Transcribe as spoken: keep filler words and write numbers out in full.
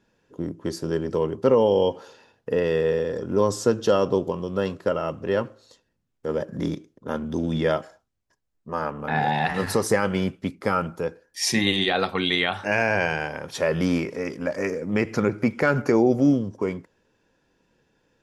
qui- questo territorio, però eh, l'ho assaggiato quando andai in Calabria. Vabbè, lì l'anduia, mamma mia, Eh, non so se ami il piccante. sì, alla follia. Eh, cioè lì eh, la- eh, mettono il piccante ovunque,